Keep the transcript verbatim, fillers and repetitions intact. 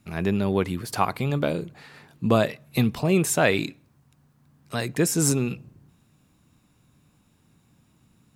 I didn't know what he was talking about. But in plain sight, like, this isn't